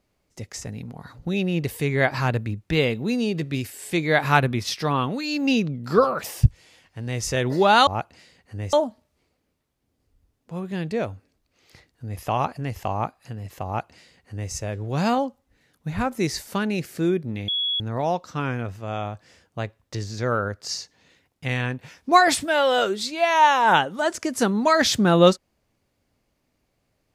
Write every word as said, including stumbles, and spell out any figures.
sticks anymore. We need to figure out how to be big. We need to be figure out how to be strong. We need girth. And they said, well, and they said, oh, what are we going to do? And they thought and they thought and they thought and they said, well, we have these funny food names and they're all kind of uh, like desserts and marshmallows. Yeah, let's get some marshmallows.